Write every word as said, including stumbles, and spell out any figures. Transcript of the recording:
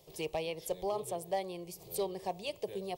появится план создания инвестиционных объектов и необходимых